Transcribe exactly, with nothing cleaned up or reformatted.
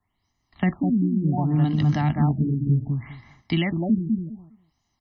Seit wann wollen man im Garten? Die letzten